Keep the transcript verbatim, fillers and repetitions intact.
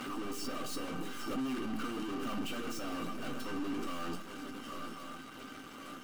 cool stuff. So definitely encourage you to come check us out at Totally Guitars.